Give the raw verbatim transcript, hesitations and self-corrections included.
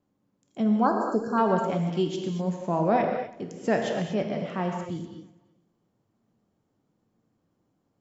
And once the car was engaged to move forward, it surged ahead at high speed.